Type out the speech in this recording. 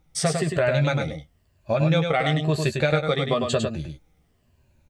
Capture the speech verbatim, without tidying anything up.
ରାକ୍ଷସୀ ପ୍ରାଣୀମାନେ ଅନ୍ୟ ପ୍ରାଣୀଙ୍କୁ ଶିକାର କରି ବଞ୍ଚନ୍ତି।